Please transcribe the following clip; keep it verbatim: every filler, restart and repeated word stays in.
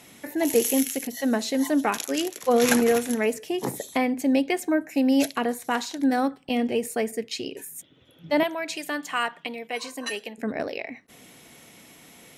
From the bacons to cook the mushrooms and broccoli, boil your noodles and rice cakes, and to make this more creamy, add a splash of milk and a slice of cheese. Then add more cheese on top and your veggies and bacon from earlier.